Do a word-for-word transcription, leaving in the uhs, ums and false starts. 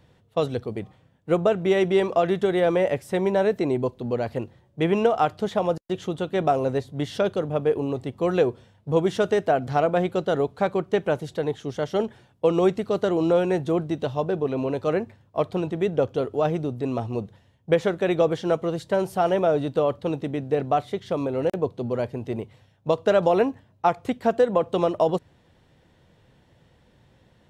ফজলে কবির। রোববার বিআইবিএম অডিটোরিয়ামে এক সেমিনারে তিনি বক্তব্য রাখেন। বিভিন্ন আর্থসামাজিক সূচকে বাংলাদেশ বিস্ময়করভাবে উন্নতি করলেও ভবিষ্যতে তার ধারাবাহিকতা রক্ষা করতে প্রাতিষ্ঠানিক সুশাসন ও নৈতিকতার উন্নয়নে জোর দিতে হবে বলে মনে করেন অর্থনীতিবিদ ডক্টর ওয়াহিদ উদ্দিন মাহমুদ। বেসরকারি গবেষণা প্রতিষ্ঠান সানেম আয়োজিত অর্থনীতিবিদদের বার্ষিক সম্মেলনে বক্তব্য রাখেন তিনি। বক্তারা বলেন, আর্থিক খাতের বর্তমান অবস্থা